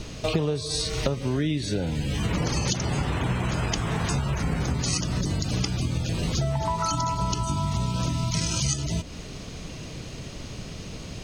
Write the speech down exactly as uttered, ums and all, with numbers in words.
calculus of reason.